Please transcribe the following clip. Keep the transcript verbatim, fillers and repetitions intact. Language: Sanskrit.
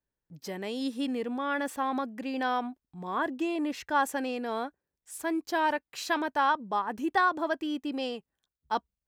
जनैः निर्माणसामग्रीणां मार्गे निष्कासनेन सञ्चारक्षमता बाधिता भवतीति मे अप्रियम्।